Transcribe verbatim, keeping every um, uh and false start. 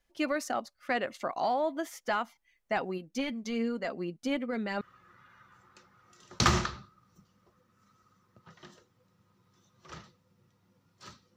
give ourselves credit for all the stuff that we did do, that we did remember.